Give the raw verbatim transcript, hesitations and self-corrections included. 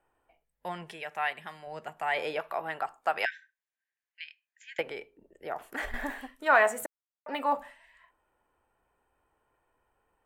onkin jotain ihan muuta tai ei ole kauhean kattavia. Niin siitäkin, joo. Joo, ja siis se, niinku,